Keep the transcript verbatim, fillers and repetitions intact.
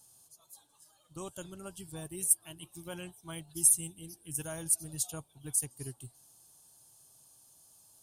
Though terminology varies, an equivalent might be seen in Israel's Ministry of Public Security.